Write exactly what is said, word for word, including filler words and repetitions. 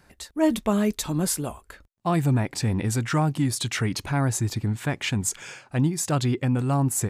Read by Thomas Locke. Ivermectin is a drug used to treat parasitic infections. A new study in The Lancet